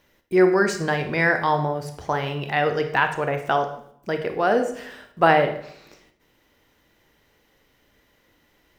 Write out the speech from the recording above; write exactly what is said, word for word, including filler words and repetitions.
your worst nightmare almost playing out. Like that's what I felt like it was. But